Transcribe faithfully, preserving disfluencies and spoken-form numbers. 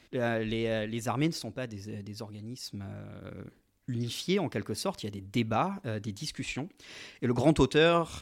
Euh, les, les armées ne sont pas des, des organismes euh, unifiés en quelque sorte, il y a des débats, euh, des discussions. Et le grand auteur